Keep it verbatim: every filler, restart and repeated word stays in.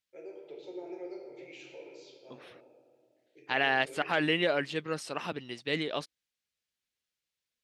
فده كنت بصلي على النبي، ده مفيش خالص. اوف. الدنيا انا كانت الصراحه جميله. اللينير الجبرا الصراحه بالنسبه لي اصلا